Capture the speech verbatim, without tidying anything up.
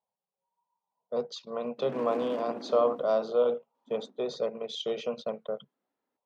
Which minted money and served as a justice administration center.